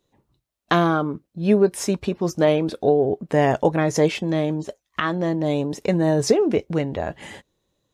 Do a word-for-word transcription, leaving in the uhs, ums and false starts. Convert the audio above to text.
um, you would see people's names or their organization names and their names in their Zoom window.